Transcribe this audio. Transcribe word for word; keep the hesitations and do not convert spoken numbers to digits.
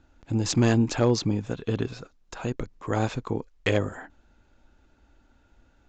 And this man tells me that it is a typographical error.